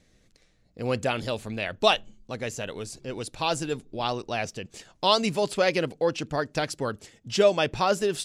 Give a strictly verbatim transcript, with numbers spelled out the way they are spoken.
It went downhill from there. But like I said, it was it was positive while it lasted. On the Volkswagen of Orchard Park text board, Joe, my positive